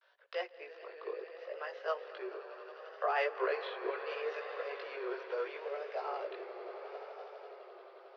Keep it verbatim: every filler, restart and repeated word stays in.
Deck these, my goods, and myself too, for I embrace your knees and pray to you as though you were a god.